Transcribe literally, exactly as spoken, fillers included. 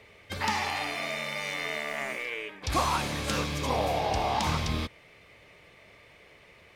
Time to talk!